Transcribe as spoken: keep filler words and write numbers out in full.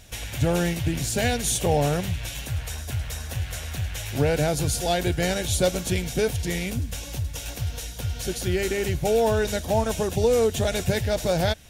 during the sandstorm. Red has a slight advantage, seventeen fifteen. sixty-eight eighty-four in the corner for blue, trying to pick up a hat.